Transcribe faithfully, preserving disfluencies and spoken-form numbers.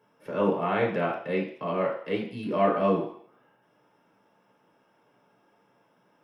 F L I dot A E R O.